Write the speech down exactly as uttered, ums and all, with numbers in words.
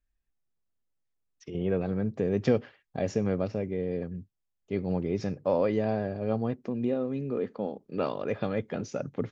Sí, totalmente. De hecho, a veces me pasa que, que como que dicen, oh, ya hagamos esto un día domingo, y es como, no, déjame descansar, por